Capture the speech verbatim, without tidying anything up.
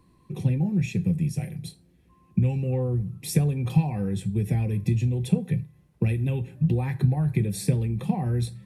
claim ownership of these items. No more selling cars without a digital token, right? No black market of selling cars